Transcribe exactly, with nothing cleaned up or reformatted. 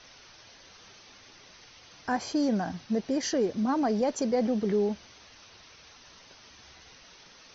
Афина, напиши: мама, я тебя люблю.